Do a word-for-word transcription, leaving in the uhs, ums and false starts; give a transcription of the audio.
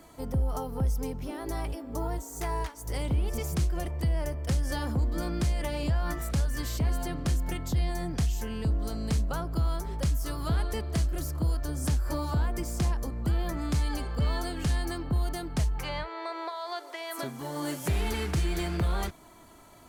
Іду о восьмій п'яна і боса. Старі тісні квартири, той загублений район. Сльози щастя без причини, наш улюблений балкон. Танцювати так розкуто, заховатися у дим. Ми ніколи вже не будем такими молодими. Це були білі-білі ночі.